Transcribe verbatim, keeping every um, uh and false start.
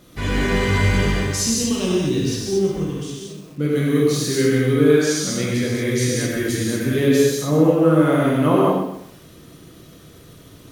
Cinema Galeries, una producció. Benvinguts i benvingudes, amics i amigues, cinèfils i cinèfiles, a un nou